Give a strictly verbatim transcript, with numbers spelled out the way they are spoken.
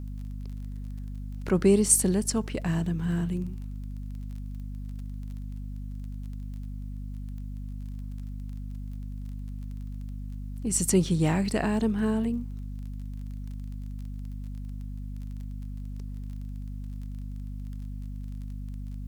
Probeer eens te letten op je ademhaling. Is het een gejaagde ademhaling?